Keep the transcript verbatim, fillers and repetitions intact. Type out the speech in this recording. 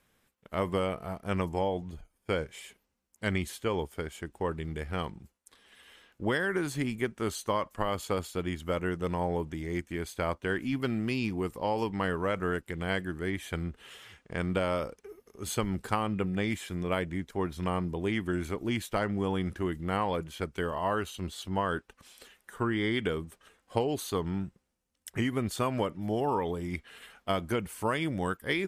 of a, an evolved fish, and he's still a fish according to him. Where does he get this thought process that he's better than all of the atheists out there? Even me, with all of my rhetoric and aggravation and uh, some condemnation that I do towards non-believers, at least I'm willing to acknowledge that there are some smart, creative, wholesome, even somewhat morally uh, good framework atheists